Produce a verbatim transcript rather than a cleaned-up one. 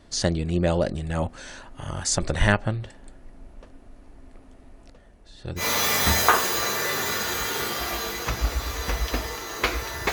send you an email letting you know uh, something happened. So